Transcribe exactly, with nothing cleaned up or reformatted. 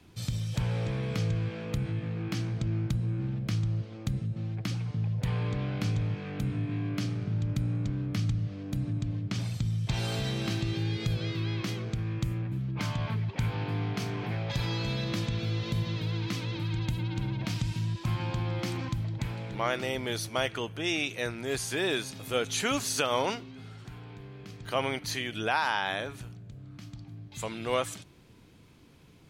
My name is Michael B., and this is The Truth Zone, coming to you live from North